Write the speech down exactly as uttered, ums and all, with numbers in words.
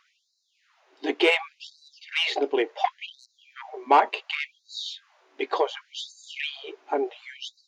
the game was reasonably popular with Mac gamers because it was free and used